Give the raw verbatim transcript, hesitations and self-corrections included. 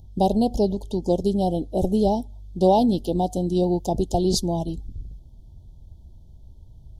Barne produktu gordinaren erdia dohainik ematen diogu kapitalismoari.